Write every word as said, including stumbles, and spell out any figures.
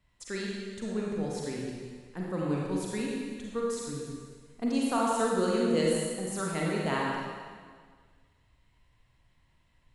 Street to Wimpole Street, and from Wimpole Street to Brook Street, and he saw Sir William this and Sir Henry that,